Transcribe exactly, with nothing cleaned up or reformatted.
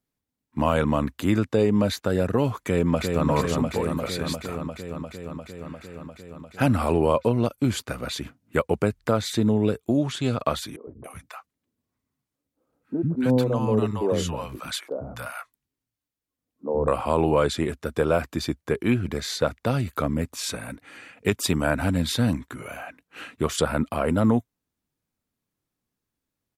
Maailman kilteimmästä ja rohkeimmasta norsunpoikasesta. Hän haluaa olla ystäväsi ja opettaa sinulle uusia asioita. Nyt Noora norsua väsyttää. Noora haluaisi, että te lähtisitte yhdessä taikametsään etsimään hänen sänkyään, jossa hän aina nukkuu.